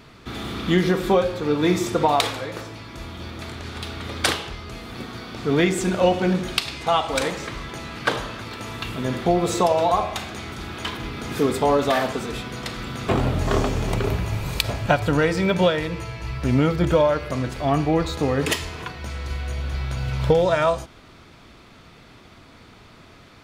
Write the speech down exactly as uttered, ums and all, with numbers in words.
Use your foot to release the bottom legs. Release and open top legs. And then pull the saw up to its horizontal position. After raising the blade, remove the guard from its onboard storage. Pull out